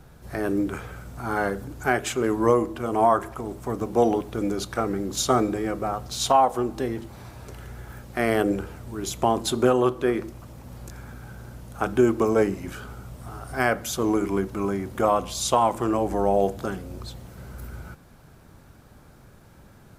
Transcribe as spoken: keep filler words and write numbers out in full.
And I actually wrote an article for the Bulletin this coming Sunday about sovereignty and responsibility. I do believe, I absolutely believe God's sovereign over all things.